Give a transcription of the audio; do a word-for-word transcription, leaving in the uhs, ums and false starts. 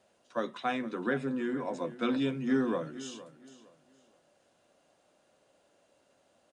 proclaimed a revenue of a billion euros.